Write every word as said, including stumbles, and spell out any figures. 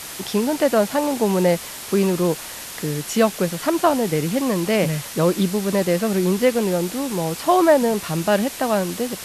김근태 전 상임고문의 부인으로 그 지역구에서 삼선을 내리했는데 네. 이 부분에 대해서 그리고 인재근 의원도 뭐 처음에는 반발을 했다고 하는데